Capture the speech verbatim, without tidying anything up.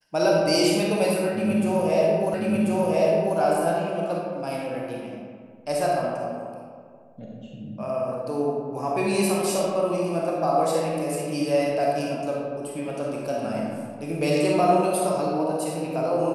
मतलब देश में तो मेजोरिटी में जो है वो में जो है वो राजधानी में मतलब माइनॉरिटी में है। ऐसा था मतलब वहाँ पे। अच्छा। अ, तो वहाँ पे भी ये समस्या उत्पन्न हुई कि मतलब पावर शेयरिंग कैसे की जाए ताकि मतलब कुछ भी मतलब दिक्कत ना आए। लेकिन बेल्जियम वालों ने उसका हल बहुत अच्छे से निकाला।